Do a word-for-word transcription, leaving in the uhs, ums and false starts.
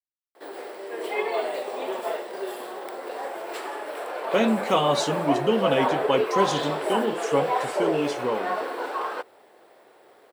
Ben Carson was nominated by President Donald Trump to fill this role.